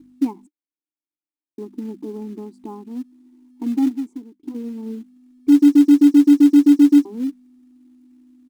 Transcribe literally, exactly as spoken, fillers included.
Yes, looking at the Rainbow's Daughter, and then he said appealingly, sorry?